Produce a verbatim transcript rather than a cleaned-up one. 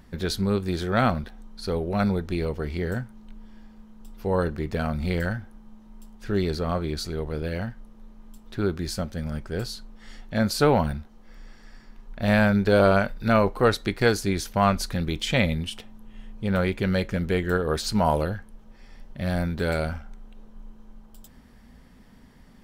I just move these around. So one would be over here, four would be down here, three is obviously over there, two would be something like this, and so on. And uh, now, of course, because these fonts can be changed, you know, you can make them bigger or smaller, and uh,